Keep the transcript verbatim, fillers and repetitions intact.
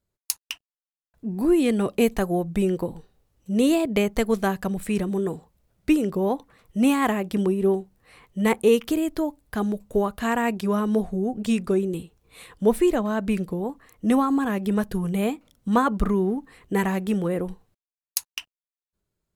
Ngui ĩno ĩtagwo Bingo. Nĩyendete gũthaka mũbira mũno. Bingo nĩ ya rangi mũirũ na ĩkĩrĩtwo kamũkwa ka rangi wa mũhu ngingo-inĩ. Mũbira wa Bingo nĩ wa marangi matune, ma blue na rangi mwerũ.